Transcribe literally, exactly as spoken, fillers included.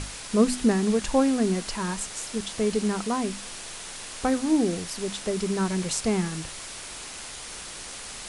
Most men were toiling at tasks which they did not like, by rules which they did not understand.